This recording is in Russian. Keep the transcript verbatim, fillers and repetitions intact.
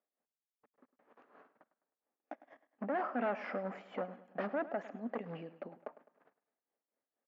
Да хорошо, все, давай посмотрим ютуб.